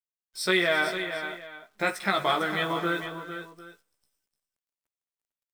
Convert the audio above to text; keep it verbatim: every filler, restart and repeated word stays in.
So yeah, so yeah, that's kind of bothering me a little bit.